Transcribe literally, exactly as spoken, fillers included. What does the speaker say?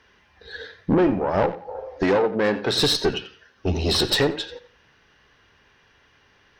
Meanwhile, the old man persisted in his attempt